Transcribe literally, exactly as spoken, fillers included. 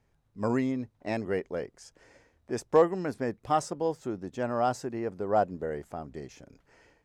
Marine and Great Lakes. This program is made possible through the generosity of the Roddenberry Foundation.